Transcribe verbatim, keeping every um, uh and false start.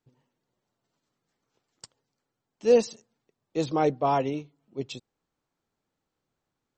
This is my body, which is